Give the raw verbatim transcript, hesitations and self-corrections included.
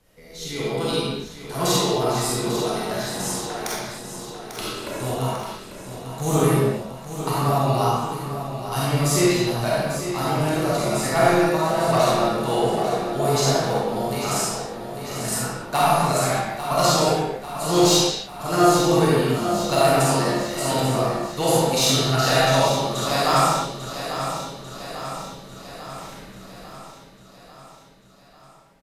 日々をもとに楽しくお話しすることができたします。どうかゴールデンアンバーがアニメの聖地になったり、アニメの人たちが世界中で学ぶ場所になることを応援したいと思っています。皆さん頑張ってください。私もそのうち必ずゴールデンに伺いますので、その時はどうぞ一緒に話し合いましょう。よろしくお願いします。